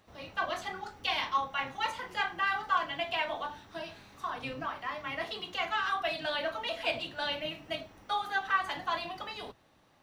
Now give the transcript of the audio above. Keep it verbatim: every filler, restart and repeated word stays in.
เฮ้ยแต่ว่าฉันว่าแกเอาไปเพราะว่าฉันจำได้ว่าตอนนั้นแกบอกว่าเฮ้ยขอยืมหน่อยได้ไหมแล้วทีนี้แกก็เอาไปเลยแล้วก็ไม่เห็นอีกเลยในในตู้เสื้อผ้าฉันตอนนี้มันก็ไม่อยู่